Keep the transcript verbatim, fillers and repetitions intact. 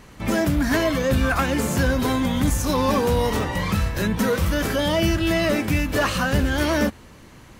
وانهل العز منصور انتو الذخاير لقد حنان